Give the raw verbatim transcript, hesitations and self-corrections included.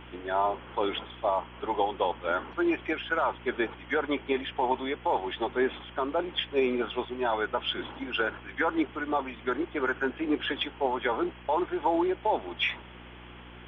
dnia, to już trwa drugą dobę. To nie jest pierwszy raz, kiedy zbiornik Nielisz powoduje powódź. No to jest skandaliczne i niezrozumiałe dla wszystkich, że zbiornik, który ma być zbiornikiem retencyjnym przeciwpowodziowym, on wywołuje powódź.